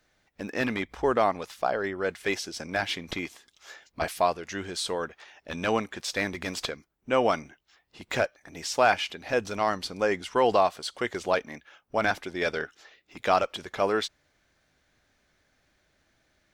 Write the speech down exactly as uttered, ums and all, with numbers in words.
And the enemy poured on with fiery red faces and gnashing teeth. My father drew his sword, and no one could stand against him. No one! He cut and he slashed, and heads and arms and legs rolled off as quick as lightning, one after the other. He got up to the colors.